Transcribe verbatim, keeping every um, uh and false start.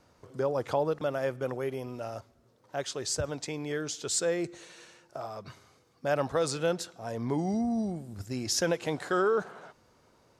Bill, I called it, and I have been waiting uh, actually seventeen years to say, uh, Madam President, I move the Senate concur